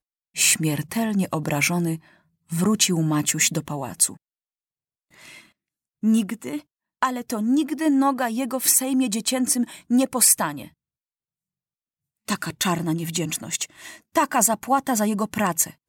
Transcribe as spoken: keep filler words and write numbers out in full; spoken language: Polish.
Śmiertelnie obrażony wrócił Maciuś do pałacu. Nigdy, ale to nigdy noga jego w Sejmie Dziecięcym nie postanie. Taka czarna niewdzięczność, taka zapłata za jego pracę.